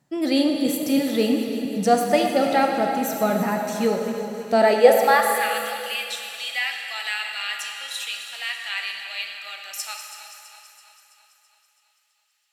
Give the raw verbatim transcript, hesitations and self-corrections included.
Ring still ring जस्तै एउटा प्रतिस्पर्धा थियो, तर यसमा साधकले झुम्रिँदा कला बाजीको शृङ्खला कार्यान्वयन गर्दछ।